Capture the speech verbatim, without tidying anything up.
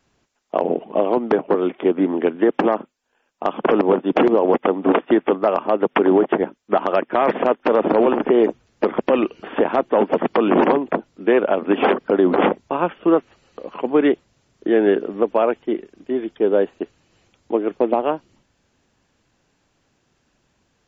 او هغه هم به خوړل کېدی مګر دې پلا خپل وظیفې او وطن دوستي تر دغه حده پورې وچه د هغه کار سره رسول کې تر خپل صحت او تر خپل ژوند ډېر ارزښت ورکړی و. په هر صورت خبرې یعنی د پاره کې ډېرې کېدای شي مګر په دغه